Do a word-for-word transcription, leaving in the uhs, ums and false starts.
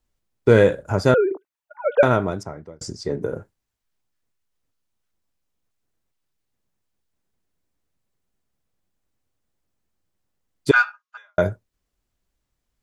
对，好像好像还蛮长一段时间的。就